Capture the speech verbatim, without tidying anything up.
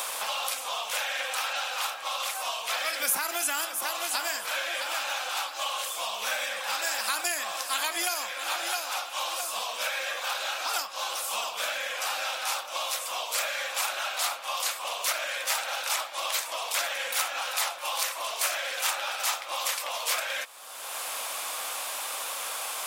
سر بزن سر بزن همه همه همه عقبی ها